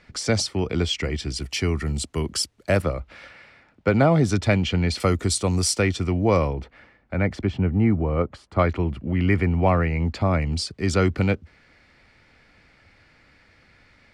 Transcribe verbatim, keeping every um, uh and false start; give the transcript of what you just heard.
successful illustrators of children's books ever. But now his attention is focused on the state of the world. An exhibition of new works titled We Live in Worrying Times is open at